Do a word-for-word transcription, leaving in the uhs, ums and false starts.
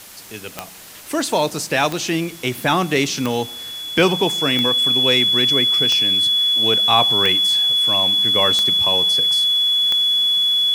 is about. First of all, it's establishing a foundational biblical framework for the way Bridgeway Christians would operate from regards to politics.